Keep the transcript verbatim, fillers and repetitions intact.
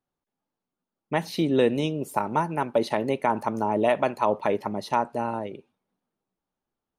แมชชีนเลอร์นิ่งสามารถนำไปใช้ในการทำนายและบรรเทาภัยธรรมชาติได้